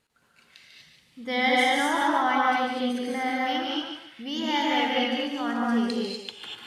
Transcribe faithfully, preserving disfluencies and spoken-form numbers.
There's no point in declaring we have everything on tape.